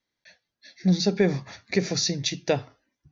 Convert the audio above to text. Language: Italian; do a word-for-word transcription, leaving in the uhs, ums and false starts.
Non sapevo che fosse in città.